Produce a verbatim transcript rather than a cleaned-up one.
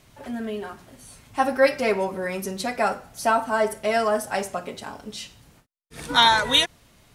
in the main office. Have a great day, Wolverines, and check out South High's A L S Ice Bucket Challenge. Uh, we